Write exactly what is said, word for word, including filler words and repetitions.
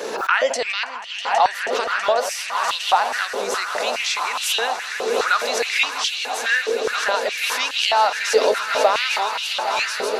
alte Mann auf Patmos fand auf diese griechische Insel. Und auf dieser griechischen Insel, da empfing er diese Offenbarung von Jesus